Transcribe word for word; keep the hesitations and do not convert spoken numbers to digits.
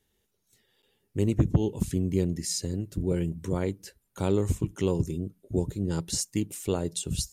Many people of Indian descent wearing bright, colorful clothing walking up steep flights of stairs.